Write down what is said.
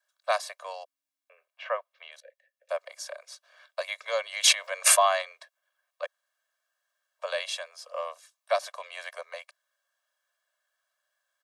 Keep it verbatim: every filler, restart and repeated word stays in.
classical trope music, if that makes sense. Like, you can go on YouTube and find, like, compilations of classical music that make